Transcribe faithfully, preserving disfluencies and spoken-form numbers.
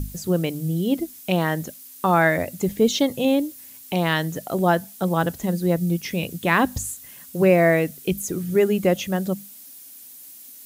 women need and are deficient in. And a lot, a lot of times we have nutrient gaps where it's really detrimental